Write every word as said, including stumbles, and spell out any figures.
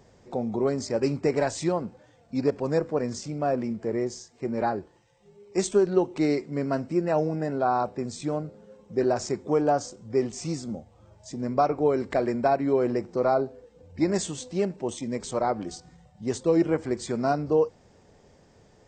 congruencia, de integración y de poner por encima el interés general. Esto es lo que me mantiene aún en la atención de las secuelas del sismo. Sin embargo, el calendario electoral tiene sus tiempos inexorables y estoy reflexionando